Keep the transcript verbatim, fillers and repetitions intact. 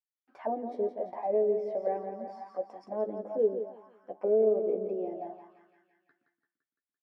The township entirely surrounds, but does not include, the borough of Indiana.